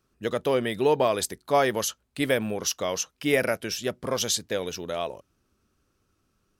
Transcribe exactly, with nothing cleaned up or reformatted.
joka toimii globaalisti kaivos-, kivenmurskaus-, kierrätys- ja prosessiteollisuuden aloilla.